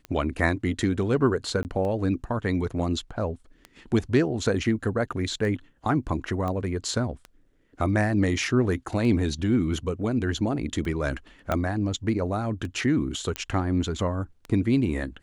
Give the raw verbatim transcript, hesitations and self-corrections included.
"One can't be too deliberate," said Paul, "in parting with one's pelf. With bills, as you correctly state, I'm punctuality itself. A man may surely claim his dues, but when there's money to be lent, a man must be allowed to choose such times as are convenient."